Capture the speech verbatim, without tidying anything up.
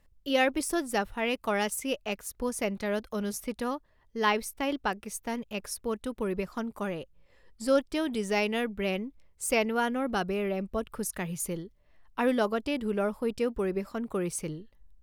ইয়াৰ পিছত জাফাৰে কৰাচী এক্সপো চেণ্টাৰত অনুষ্ঠিত লাইফষ্টাইল পাকিস্তান এক্সপোতো পৰিৱেশন কৰে, য'ত তেওঁ ডিজাইনাৰ ব্ৰেণ্ড চেনৱানৰ বাবে ৰেম্পত খোজ কাঢ়িছিল আৰু লগতে ঢোলৰ সৈতেও পৰিৱেশন কৰিছিল।